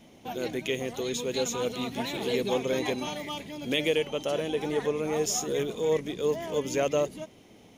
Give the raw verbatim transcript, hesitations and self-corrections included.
बिके हैं, तो इस वजह से अभी भी ये बोल रहे हैं कि महंगे रेट बता रहे हैं, लेकिन ये बोल रहे हैं इस और भी और ज़्यादा